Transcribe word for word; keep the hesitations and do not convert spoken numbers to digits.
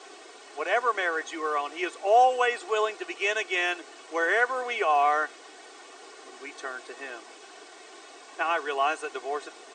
whatever marriage you are on, He is always willing to begin again wherever we are when we turn to Him. Now, I realize that divorce